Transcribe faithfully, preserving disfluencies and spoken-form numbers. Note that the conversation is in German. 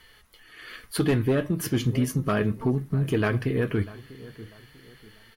Zu den Werten zwischen diesen beiden Punkten gelangte er durch